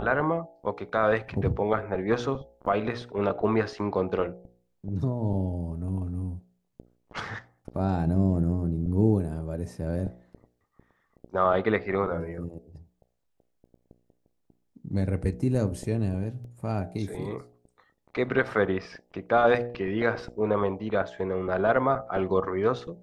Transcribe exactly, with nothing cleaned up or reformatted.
alarma o que cada vez que te pongas nervioso bailes una cumbia sin control? No, no, no. Ah, no, no, ninguna me parece. A ver. No, hay que elegir una, amigo. Eh, me repetí las opciones, a ver. Fa, qué Sí. difícil. ¿Qué preferís? ¿Que cada vez que digas una mentira suene una alarma, algo ruidoso?